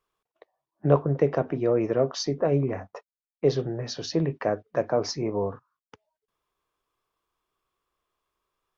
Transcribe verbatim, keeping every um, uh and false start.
No conté cap ió hidròxid aïllat, és un nesosilicat de calci i bor.